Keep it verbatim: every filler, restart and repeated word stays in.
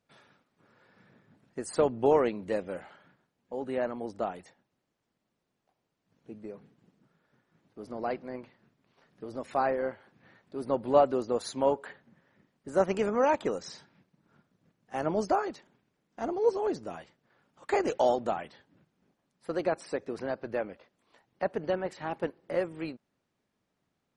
It's so boring, Dever. All the animals died. Big deal. There was no lightning. There was no fire. There was no blood. There was no smoke. There's nothing even miraculous. Animals died. Animals always die. Okay, they all died. So they got sick. There was an epidemic. Epidemics happen every